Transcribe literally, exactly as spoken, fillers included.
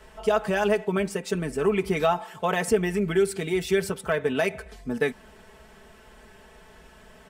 क्या ख्याल है कमेंट सेक्शन में जरूर लिखिएगा और ऐसे अमेजिंग वीडियोस के लिए शेयर, सब्सक्राइब एंड लाइक। मिलते हैं।